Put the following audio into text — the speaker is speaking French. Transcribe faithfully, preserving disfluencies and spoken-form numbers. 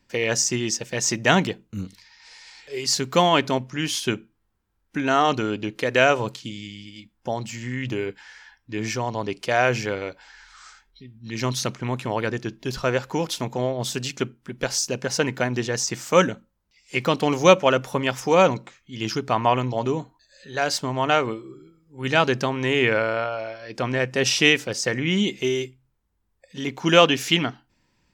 fait assez, ça fait assez dingue. Mmh. Et ce camp est en plus plein de, de cadavres qui pendus, de, de gens dans des cages, euh, des gens tout simplement qui ont regardé de, de travers Kurtz. Donc on, on se dit que le, le pers- la personne est quand même déjà assez folle. Et quand on le voit pour la première fois, donc il est joué par Marlon Brando, là à ce moment-là, Willard est emmené, euh, est emmené attaché face à lui, et les couleurs du film